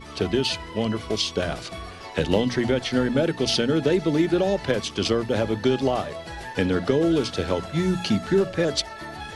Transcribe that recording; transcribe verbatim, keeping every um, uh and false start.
to this wonderful staff. At Lone Tree Veterinary Medical Center, they believe that all pets deserve to have a good life, and their goal is to help you keep your pets